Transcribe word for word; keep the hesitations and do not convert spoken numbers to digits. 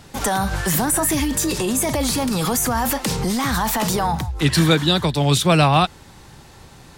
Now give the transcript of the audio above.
Vincent Cerruti et Isabelle Gianni reçoivent Lara Fabian. Et tout va bien quand on reçoit Lara.